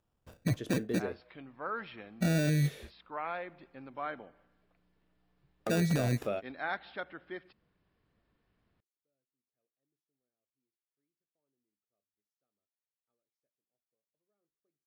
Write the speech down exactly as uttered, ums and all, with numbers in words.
Just been busy. As conversion described in the Bible. In Acts chapter fifteen.